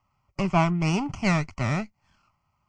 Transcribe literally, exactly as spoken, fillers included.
is our main character,